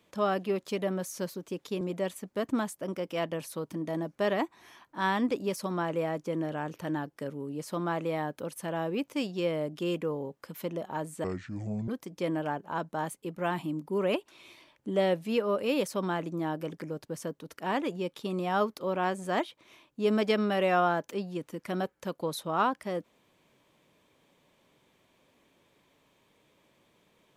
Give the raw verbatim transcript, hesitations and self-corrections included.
ተዋጊዎች የደመሰሱት የኬንያ የሚደርስበት ማስጠንቀቂያ ደርሶት እንደነበረ አንድ የሶማሊያ ጀነራል ተናገሩ። የሶማሊያ ጦር ሰራዊት የጌዶ ክፍል አዛዥ የሆኑት ጀነራል አባስ ኢብራሂም ጉሬ ለቪኦኤ የሶማሊኛ አገልግሎት በሰጡት ቃል የኬንያው ጦር አዛዥ የመጀመሪያዋ ጥይት ከመተኮሷ ከ